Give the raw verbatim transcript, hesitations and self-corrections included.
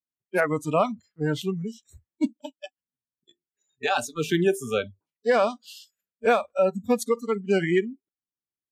Ja, Gott sei Dank. Wäre ja schlimm, nicht? Ja, ist immer schön, hier zu sein. Ja, ja, äh, du kannst Gott sei Dank wieder reden.